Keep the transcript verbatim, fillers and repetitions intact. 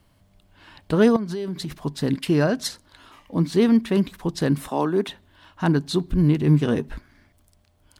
dreiundsiebzig Prozent Kerls und siebenundzwanzig Prozent Fraulüt haben Suppen nicht im Greb.